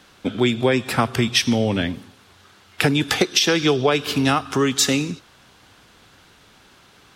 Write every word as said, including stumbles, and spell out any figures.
We wake up each morning. Can you picture your waking up routine?